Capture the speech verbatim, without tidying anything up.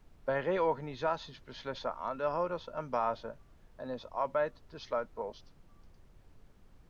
Bij reorganisaties beslissen aandeelhouders en bazen en is arbeid de sluitpost.